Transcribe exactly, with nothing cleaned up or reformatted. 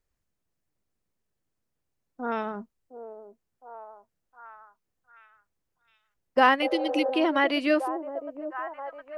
हाँ। गाने तो मतलब कि हमारे जो